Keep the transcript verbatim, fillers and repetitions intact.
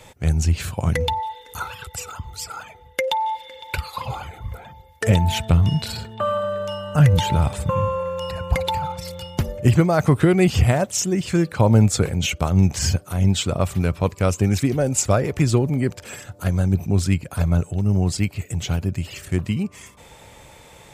werden sich freuen. Achtsam sein, träumen, entspannt einschlafen. Der Podcast. Ich bin Marco König. Herzlich willkommen zu Entspannt einschlafen, der Podcast, den es wie immer in zwei Episoden gibt. Einmal mit Musik, einmal ohne Musik. Entscheide dich für die,